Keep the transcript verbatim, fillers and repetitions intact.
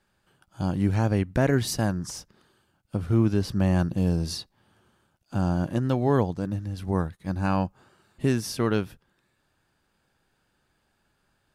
uh, you have a better sense of who this man is uh, in the world and in his work, and how his sort of